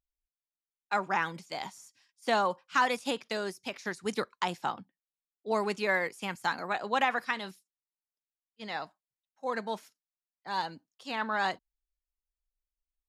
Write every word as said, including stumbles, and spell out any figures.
around this. So how to take those pictures with your iPhone or with your Samsung or whatever kind of, you know, portable um, camera.